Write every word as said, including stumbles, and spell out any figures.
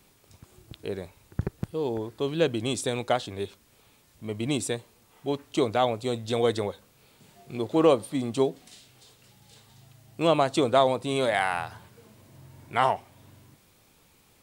ere yo to vile Benin isen nu cash ne me Benin isen bo ti on da won ti on jenwe jenwe no ko ro fi njo nu ma ti on da won ti ya now